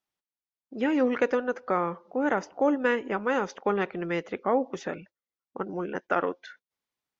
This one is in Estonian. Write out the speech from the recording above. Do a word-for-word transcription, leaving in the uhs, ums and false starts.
Ja julged on nad ka - koerast kolme ja majast kolmekümne meetri kaugusel on mul need tarud.